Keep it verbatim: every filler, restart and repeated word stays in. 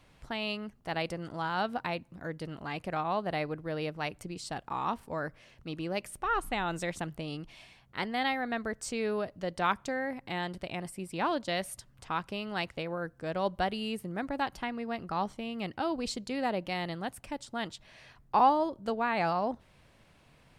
playing that I didn't love I or didn't like at all, that I would really have liked to be shut off, or maybe like spa sounds or something. And then I remember too, the doctor and the anesthesiologist talking like they were good old buddies. And remember that time we went golfing, and oh, we should do that again, and let's catch lunch. All the while,